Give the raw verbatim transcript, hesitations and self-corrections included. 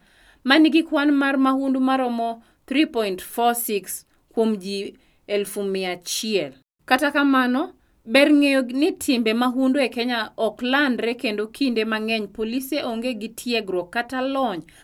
manigi kwan mar mahundu maromo three point four six kuom ji elfu mia achiel. Kata kamano, ber ng'eyo ni timbe mahundu e Kenya ok landre kendo kinde mang'eny polise onge gi tiegruok kata lony